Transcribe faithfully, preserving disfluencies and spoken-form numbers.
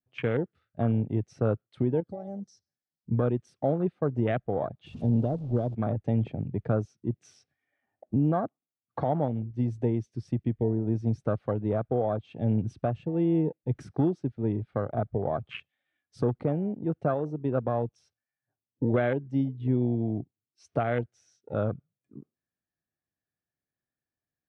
Chirp, and it's a Twitter client, but it's only for the Apple Watch. And that grabbed my attention because it's not common these days to see people releasing stuff for the Apple Watch, and especially exclusively for Apple Watch. So can you tell us a bit about where did you start uh,